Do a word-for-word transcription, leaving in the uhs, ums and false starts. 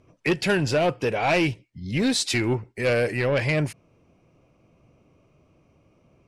it turns out that I used to, uh, you know, a handful